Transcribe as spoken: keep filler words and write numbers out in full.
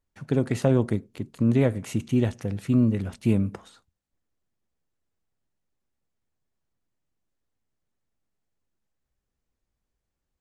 Yo creo que es algo que, que tendría que existir hasta el fin de los tiempos.